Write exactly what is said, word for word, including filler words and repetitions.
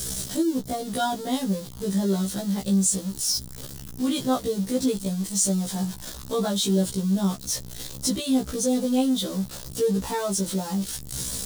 Who would then guard Mary with her love and her innocence? Would it not be a goodly thing to say of her, although she loved him not, to be her preserving angel through the perils of life,